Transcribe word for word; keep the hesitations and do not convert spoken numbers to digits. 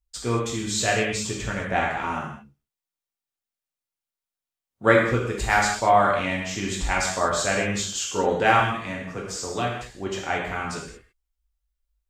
Let's go to Settings to turn it back on. Right-click the taskbar and choose Taskbar Settings. Scroll down and click Select which icons appear.